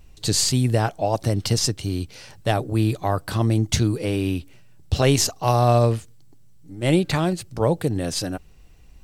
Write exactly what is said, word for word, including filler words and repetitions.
to see that authenticity, that we are coming to a place of many times brokenness and